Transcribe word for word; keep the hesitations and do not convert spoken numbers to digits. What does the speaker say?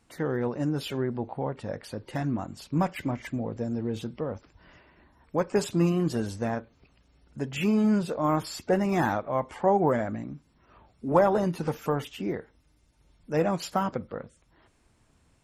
material in the cerebral cortex at ten months, much, much more than there is at birth. What this means is that the genes are spinning out, are programming well into the first year. They don't stop at birth.